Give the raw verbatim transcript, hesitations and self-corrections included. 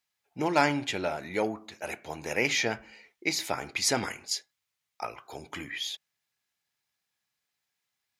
«Nol'ain cha la glieud reponderescha es fa in pissamaints», ha'l conclüs.